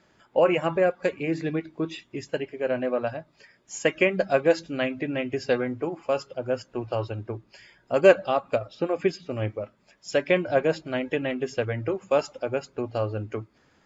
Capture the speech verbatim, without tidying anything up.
और यहाँ पे आपका एज लिमिट कुछ इस तरीके का रहने वाला है, second August nineteen ninety seven to first August two thousand to. अगर आपका, सुनो फिर से सुनो एक बार, second August nineteen ninety seven to first August two thousand to